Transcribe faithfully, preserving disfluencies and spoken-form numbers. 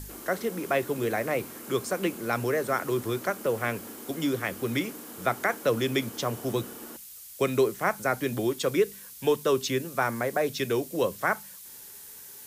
Các thiết bị bay không người lái này được xác định là mối đe dọa đối với các tàu hàng cũng như Hải quân Mỹ và các tàu liên minh trong khu vực. Quân đội Pháp ra tuyên bố cho biết một tàu chiến và máy bay chiến đấu của Pháp